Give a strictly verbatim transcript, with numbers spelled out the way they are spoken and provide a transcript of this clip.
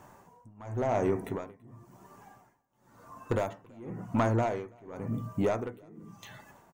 महिला आयोग के बारे में, राष्ट्रीय महिला आयोग के बारे में याद रखिए।